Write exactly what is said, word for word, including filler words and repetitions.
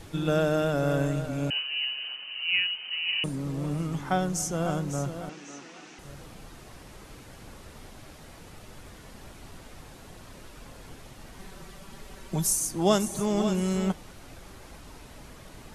الله حسنة أسوة